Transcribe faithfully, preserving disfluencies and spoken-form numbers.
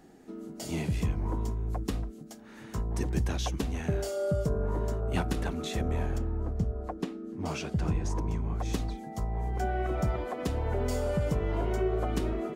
Nie wiem. Ty pytasz mnie, ja pytam ciebie. Może to jest miłość.